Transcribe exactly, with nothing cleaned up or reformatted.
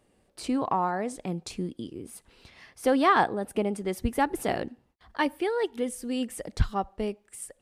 two R's and two E's. So yeah, let's get into this week's episode. I feel like this week's topics